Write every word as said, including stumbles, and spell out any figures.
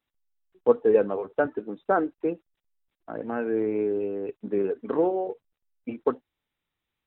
porte de arma cortante, punzante, además de, de robo y porte